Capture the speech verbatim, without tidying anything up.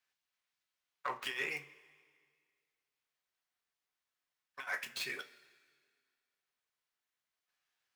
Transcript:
Ok. Ah, qué chido.